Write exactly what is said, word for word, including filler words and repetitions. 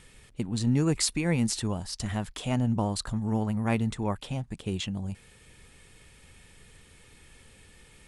It was a new experience to us to have cannonballs come rolling right into our camp occasionally.